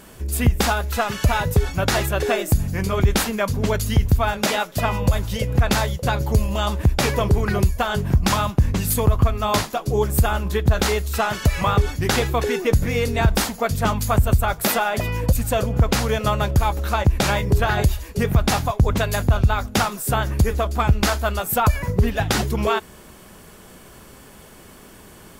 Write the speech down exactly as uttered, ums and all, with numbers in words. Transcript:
Tsy tsatra mitady na taiza taiza enao le tsiny amboadity fa miaritra amin'ny mangitika na hitako mamy teto amboniny tany mamy isorako anao daholo zany rehetrarehetra zany mamy ekefa petepe ny ady sokatra amin'ny fasasako zay tsy tsaroka akory anao nankapokay na indraiky efa tafa oatra ny atalako tamin'izany eto ampaninatana za mila itomany